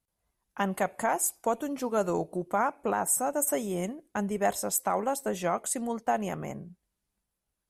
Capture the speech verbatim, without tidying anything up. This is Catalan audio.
En cap cas pot un jugador ocupar plaça de seient en diverses taules de joc simultàniament.